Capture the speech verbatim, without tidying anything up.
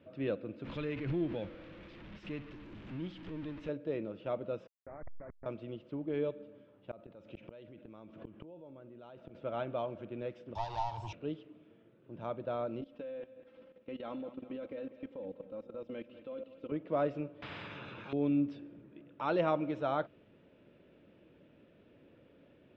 wird. Und zu Kollege Huber, es geht nicht um den Zeltener. Ich habe das gesagt, haben Sie nicht zugehört. Ich hatte das Gespräch mit dem Amt für Kultur, wo man die Leistungsvereinbarung für die nächsten drei Jahre bespricht, und habe da nicht äh, gejammert und mehr Geld gefordert. Also das möchte ich deutlich zurückweisen. Und alle haben gesagt,